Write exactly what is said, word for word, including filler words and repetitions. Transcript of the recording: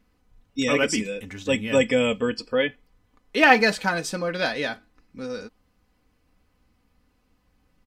Yeah, oh, I that'd can see be that. Interesting. Like yeah. like uh, Birds of Prey. Yeah, I guess kind of similar to that. Yeah. Uh,